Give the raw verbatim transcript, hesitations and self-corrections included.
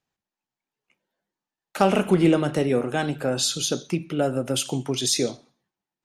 Cal recollir la matèria orgànica susceptible de descomposició.